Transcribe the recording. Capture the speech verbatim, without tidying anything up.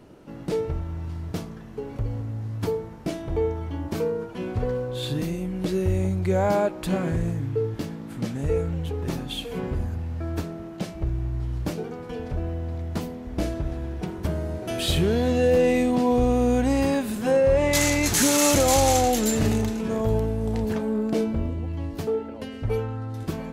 Seems they ain't got time for man's best friend. I'm sure they would if they could only know